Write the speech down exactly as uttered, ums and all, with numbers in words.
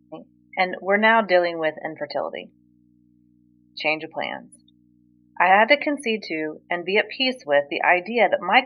and we're now dealing with infertility. Change of plans. I had to concede to and be at peace with the idea that my